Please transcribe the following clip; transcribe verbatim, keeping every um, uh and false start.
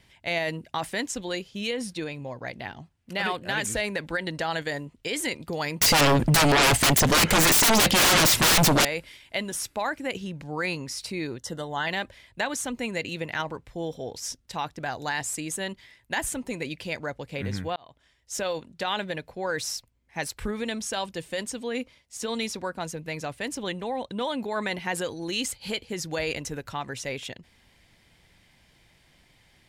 And offensively, he is doing more right now. Now, think, not saying that Brendan Donovan isn't going to do more offensively, because it seems like he always finds a way. And the spark that he brings, too, to the lineup, that was something that even Albert Pujols talked about last season. That's something that you can't replicate mm-hmm. as well. So Donovan, of course, has proven himself defensively, still needs to work on some things offensively. Nor- Nolan Gorman has at least hit his way into the conversation.